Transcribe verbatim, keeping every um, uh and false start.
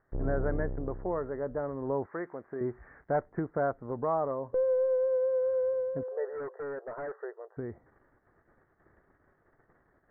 And as I mentioned before, as I got down in the low frequency, that's too fast a vibrato. It's maybe okay at the high frequency.